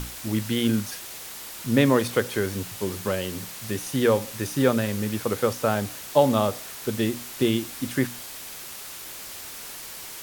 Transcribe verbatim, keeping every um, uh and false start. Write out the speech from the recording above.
we build memory structures in people's brain. They see your they see your name maybe for the first time or not, but they they it ref